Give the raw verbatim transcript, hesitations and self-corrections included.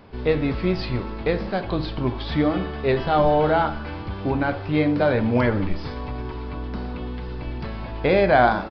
edificio, esta construcción es ahora una tienda de muebles. Era